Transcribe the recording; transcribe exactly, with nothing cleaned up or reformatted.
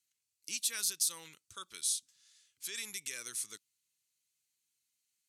Each has its own purpose, fitting together for the